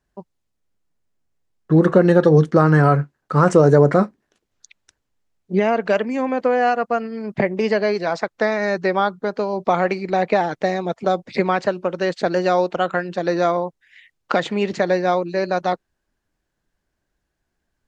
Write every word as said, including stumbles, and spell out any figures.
Tour करने का तो बहुत प्लान है यार। कहाँ चला जाए बता। यार गर्मियों में तो यार अपन ठंडी जगह ही जा सकते हैं। दिमाग में तो पहाड़ी इलाके आते हैं, मतलब हिमाचल प्रदेश चले जाओ, उत्तराखंड चले जाओ, कश्मीर चले जाओ, लेह लद्दाख।